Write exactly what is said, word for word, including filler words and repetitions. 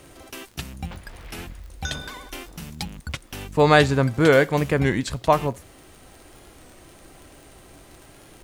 Volgens mij is dit een bug, want ik heb nu iets gepakt wat